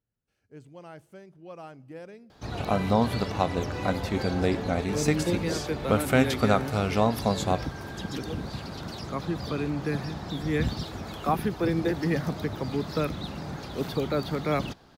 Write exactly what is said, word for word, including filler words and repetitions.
Is when I think what I'm getting. Unknown to the public until the late nineteen sixties, when French conductor Jean-François काफी परिंदे भी है, काफी परिंदे भी यहाँ पे कबूतर, वो छोटा छोटा